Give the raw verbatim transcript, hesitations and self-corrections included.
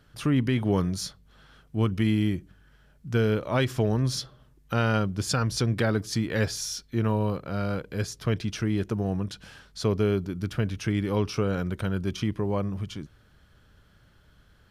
three big ones would be the iPhones, uh, the Samsung Galaxy S, you know, uh, S twenty-three at the moment. So the, the, the twenty-three, the Ultra, and the kind of the cheaper one, which is